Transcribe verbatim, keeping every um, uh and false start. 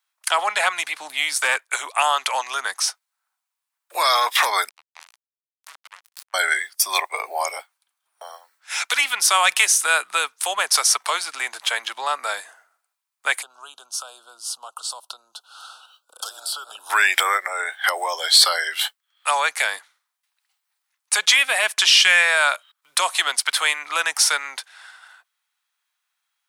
I wonder how many people use that who aren't on Linux. Well, probably. Maybe. It's a little bit wider. Um, but even so, I guess the the formats are supposedly interchangeable, aren't they? They can read and save as Microsoft and... Uh, they can certainly read. I don't know how well they save. Oh, okay. So do you ever have to share documents between Linux and